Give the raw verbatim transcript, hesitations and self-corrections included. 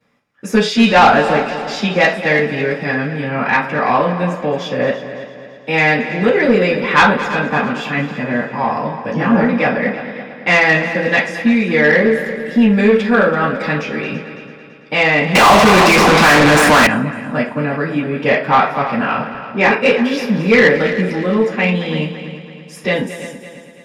So she does, like, she gets there to be with him, you know, after all of this bullshit, and literally they haven't spent that much time together at all, but now they're Yeah. together, and for the next few years, he moved her around the country, and he also would do some time in the slam, like, whenever he would get caught fucking up. Yeah. It it's just weird, like, these little tiny stints